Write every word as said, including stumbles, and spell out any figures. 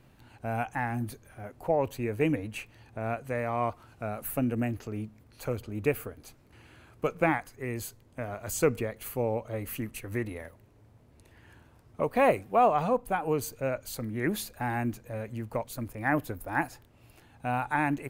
uh, and uh, quality of image, uh, they are uh, fundamentally totally different. But that is uh, a subject for a future video. Okay, well, I hope that was uh, some use and uh, you've got something out of that. Uh, and if